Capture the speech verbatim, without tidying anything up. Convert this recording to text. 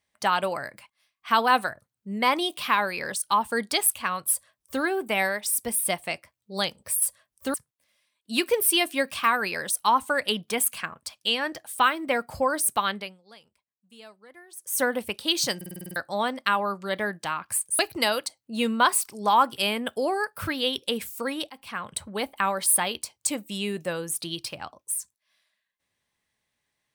dot org. However, many carriers offer discounts through their specific links. Through You can see if your carriers offer a discount and find their corresponding link via Ritter's certifications on our Ritter Docs. Quick note, you must log in or create a free account with our site to view those details.